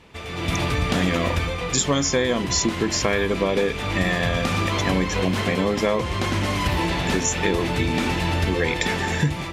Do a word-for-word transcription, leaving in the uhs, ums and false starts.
And, you know, just want to say I'm super excited about it, and I can't wait till one point oh is out, because it will be great.